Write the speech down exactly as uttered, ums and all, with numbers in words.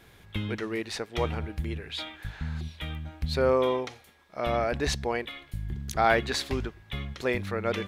with a radius of one hundred meters. So uh, at this point, I just flew the plane for another